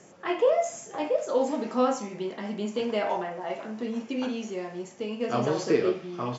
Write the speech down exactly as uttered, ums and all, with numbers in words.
I guess I guess also because we've been I've been staying there all my life I'm twenty three this year I've been staying here since I was a baby